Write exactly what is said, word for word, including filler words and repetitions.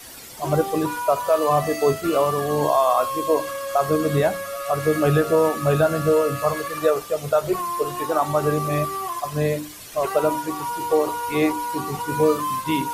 हमारी पुलिस तत्काल वहाँ पे पहुंची और वो आदमी को काबू में लिया और जो महिला को महिला ने जो इन्फॉर्मेशन दिया उसके मुताबिक पुलिस स्टेशन अंबाझरी में हमने कलम three sixty four A to sixty four G